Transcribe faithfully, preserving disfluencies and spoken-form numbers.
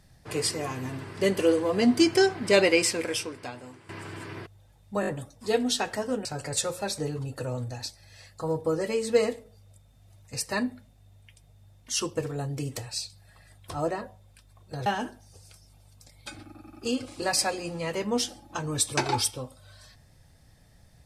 que se hagan. Dentro de un momentito ya veréis el resultado. Bueno, ya hemos sacado las alcachofas del microondas. Como podréis ver, están súper blanditas. Ahora las y las alinearemos a nuestro gusto.